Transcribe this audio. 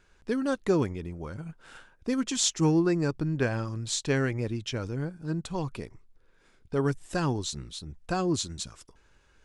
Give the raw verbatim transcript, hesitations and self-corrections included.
They were not going anywhere. They were just strolling up and down, staring at each other and talking. There were thousands and thousands of them.